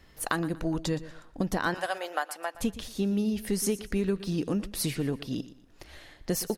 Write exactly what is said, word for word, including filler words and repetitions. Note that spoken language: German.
Angebote, unter anderem in Mathematik, Chemie, Physik, Biologie und Psychologie. Das